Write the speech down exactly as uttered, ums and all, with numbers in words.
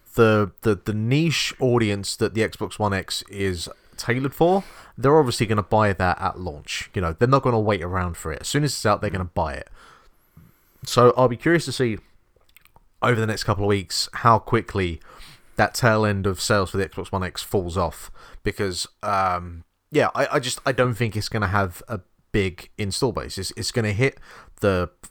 the the the niche audience that the Xbox One X is tailored for, they're obviously going to buy that at launch. You know, they're not going to wait around for it. As soon as it's out, they're going to buy it. So I'll be curious to see over the next couple of weeks how quickly that tail end of sales for the Xbox One X falls off, because um, yeah, I, I just I don't think it's going to have a big install base. It's, it's going to hit the